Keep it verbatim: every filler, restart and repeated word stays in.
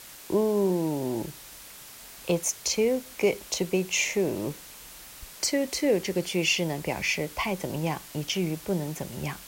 Ooh, it's too good to be true. Too too 这个句式呢，表示太怎么样，以至于不能怎么样。